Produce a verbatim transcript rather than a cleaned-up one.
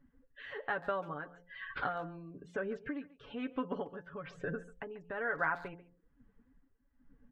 at Belmont. Um, so he's pretty capable with horses, and he's better at rapping.